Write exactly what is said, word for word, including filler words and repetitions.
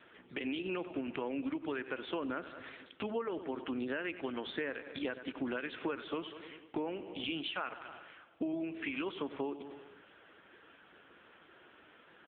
Benigno, junto a un grupo de personas, tuvo la oportunidad de conocer y articular esfuerzos con Gene Sharp, un filósofo